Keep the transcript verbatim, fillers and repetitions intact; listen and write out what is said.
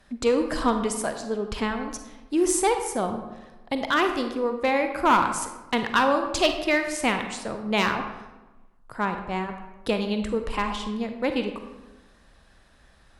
Do come to such little towns. You said so, and I think you were very cross, and I won't take care of Sanch so now, cried Bab, getting into a passion yet ready to